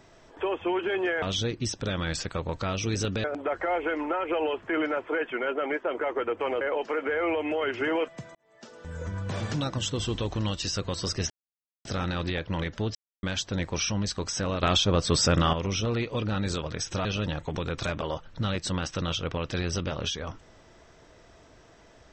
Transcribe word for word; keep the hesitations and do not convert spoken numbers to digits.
To suđenje... Kaže i spremaju se, kako kažu, izabere... Da kažem, nažalost ili na sreću, ne znam, nisam kako je da to opredelilo moj život. Nakon što su u toku noći sa kosovske strane odjeknuli puci, meštani kuršumlijskog sela Raševac su se naoružali, organizovali stražanje ako bude trebalo. Na licu mesta naš reporter je zabeležio.